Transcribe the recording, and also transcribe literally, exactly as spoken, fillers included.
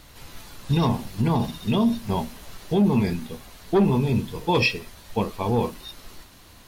no, no, no, no. un momento, un momento. oye, por favor.